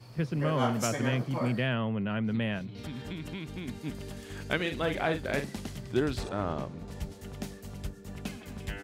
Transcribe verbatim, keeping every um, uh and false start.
piss and moan about the man keeping me down when I'm the man. I mean, like, I, I there's, um,